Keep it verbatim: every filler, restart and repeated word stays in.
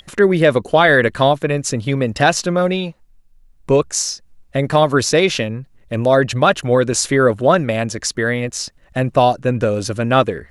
After we have acquired a confidence in human testimony, books, and conversation, enlarge much more the sphere of one man's experience and thought than those of another.